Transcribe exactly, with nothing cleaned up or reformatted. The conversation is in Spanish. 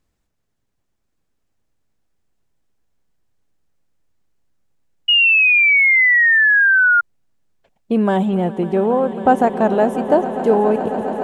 Imagínate, yo para sacar las citas, yo voy